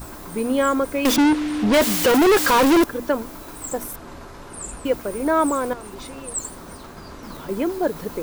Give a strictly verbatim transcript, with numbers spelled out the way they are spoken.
विनियामकैः यत् दमनकार्यं कृतं तस्य परिणामानां विषये भयं वर्धते।